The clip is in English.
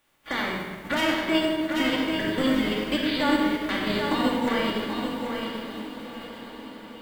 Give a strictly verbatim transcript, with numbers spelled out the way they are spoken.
Bursting between the fiction and the ongoing.